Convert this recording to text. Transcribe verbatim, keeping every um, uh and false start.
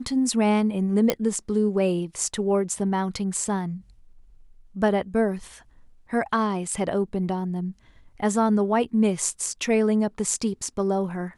Mountains ran in limitless blue waves towards the mounting sun. But at birth, her eyes had opened on them, as on the white mists trailing up the steeps below her.